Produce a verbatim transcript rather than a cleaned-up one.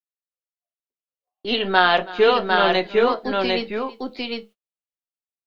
Il marchio non è più non è più utilizzato.